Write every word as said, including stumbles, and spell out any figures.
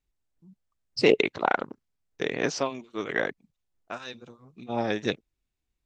Sí, claro. Sí, son... Ay, pero... No, ya.